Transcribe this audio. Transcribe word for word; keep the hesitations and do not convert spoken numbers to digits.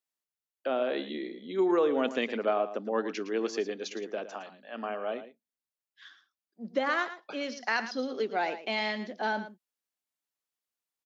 uh, you, you really weren't thinking about the mortgage or real estate industry at that time. Am I right? That is absolutely right. And um,